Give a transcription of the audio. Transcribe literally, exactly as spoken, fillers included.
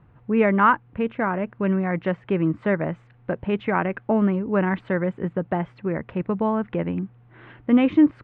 We are not patriotic when we are just giving service, but patriotic only when our service is the best we are capable of giving. The nation's